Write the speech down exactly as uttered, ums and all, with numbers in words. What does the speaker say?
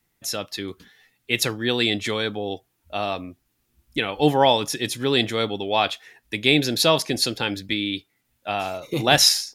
it's up to. It's a really enjoyable, um, you know, overall, it's it's really enjoyable to watch. The games themselves can sometimes be uh, less